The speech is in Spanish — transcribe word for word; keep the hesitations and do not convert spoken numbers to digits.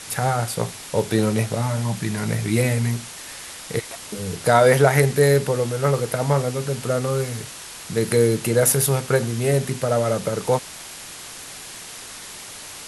Chazos, opiniones van, opiniones vienen. Eh, Cada vez la gente, por lo menos lo que estábamos hablando temprano, de, de que quiere hacer sus emprendimientos y para abaratar costos.